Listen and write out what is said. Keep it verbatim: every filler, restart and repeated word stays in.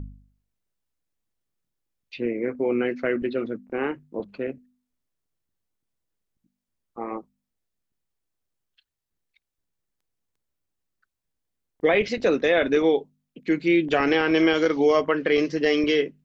ठीक है, four night five day चल सकते हैं। ओके। हाँ, फ्लाइट से चलते हैं यार, देखो क्योंकि जाने आने में अगर गोवा अपन ट्रेन से जाएंगे